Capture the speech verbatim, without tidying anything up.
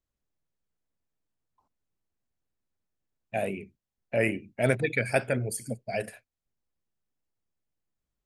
ايوه، ايوه، انا فاكر حتى الموسيقى بتاعتها.